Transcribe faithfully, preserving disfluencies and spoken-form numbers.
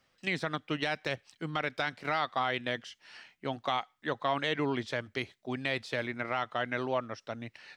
niin sanottu jäte ymmärretäänkin raaka-aineeksi, jonka, joka on edullisempi kuin neitseellinen raaka-aine luonnosta, niin